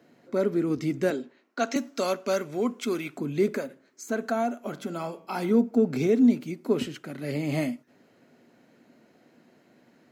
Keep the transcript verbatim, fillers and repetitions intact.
पर विरोधी दल कथित तौर पर वोट चोरी को लेकर सरकार और चुनाव आयोग को घेरने की कोशिश कर रहे हैं।